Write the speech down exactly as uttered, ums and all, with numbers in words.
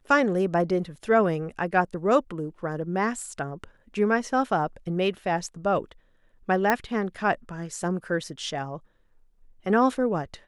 Finally, by dint of throwing, I got the rope loop round a mast stump, drew myself up, and made fast the boat, my left hand cut by some cursed shell. And all for what?